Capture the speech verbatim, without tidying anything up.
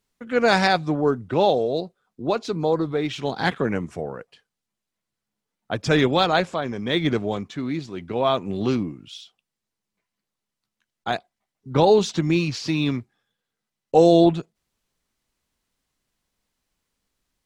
We're going to have the word goal. What's a motivational acronym for it? I tell you what, I find a negative one too easily. Go out and lose. I, goals to me seem old,